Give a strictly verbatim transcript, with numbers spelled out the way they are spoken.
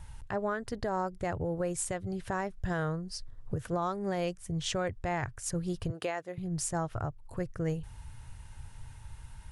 I want a dog that will weigh seventy-five pounds, with long legs and short back so he can gather himself up quickly.